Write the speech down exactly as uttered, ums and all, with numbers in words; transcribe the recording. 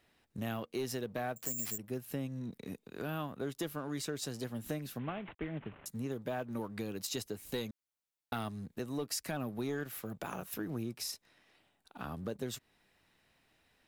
Now, is it a bad thing? Is it a good thing? Well, there's different research says different things. From my experience, it's neither bad nor good. It's just a thing. Um, it looks kind of weird for about three weeks, um, but there's